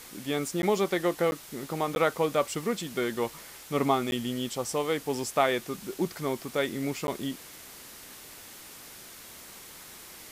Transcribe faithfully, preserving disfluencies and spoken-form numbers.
Więc nie może tego komandora Colta przywrócić do jego normalnej linii czasowej. Pozostaje, tu, utknął tutaj i muszą i